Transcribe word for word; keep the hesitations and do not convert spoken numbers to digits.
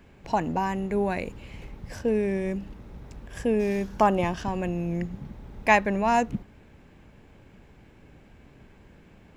ผ่อนบ้านด้วยคือคือตอนเนี้ยค่ะมันกลายเป็นว่า